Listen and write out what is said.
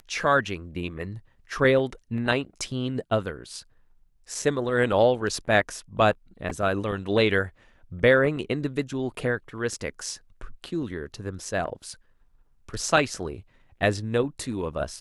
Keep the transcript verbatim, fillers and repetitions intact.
charging demon, trailed nineteen others. Similar in all respects, but, as I learned later, bearing individual characteristics peculiar to themselves, precisely as no two of us